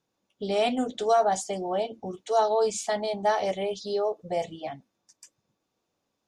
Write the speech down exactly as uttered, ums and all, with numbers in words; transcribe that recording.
Lehen urtua bazegoen, urtuago izanen da erregio berrian.